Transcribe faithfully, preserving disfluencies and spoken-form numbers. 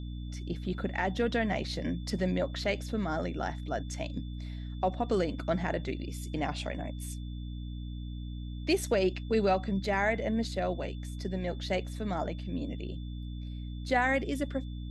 if you could add your donation to the Milkshakes for Marley Lifeblood team. I'll pop a link on how to do this in our show notes. This week, we welcome Jared and Michelle Weeks to the Milkshakes for Marley community. Jared is a professional